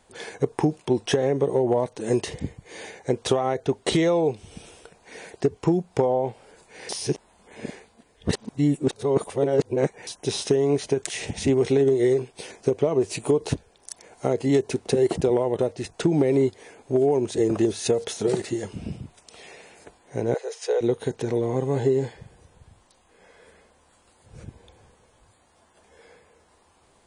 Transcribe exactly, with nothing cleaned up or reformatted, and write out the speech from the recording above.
a pupil chamber or what, and and try to kill the pupa. The things that she was living in. So probably it's a good idea to take the lava. That is too many worms in this substrate here. And as I said, look at the larva here.